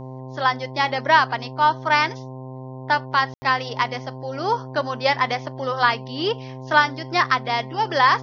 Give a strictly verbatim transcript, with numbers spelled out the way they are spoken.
Selanjutnya ada berapa nih co-friends? Tepat sekali, ada sepuluh, kemudian ada sepuluh lagi, selanjutnya ada dua belas,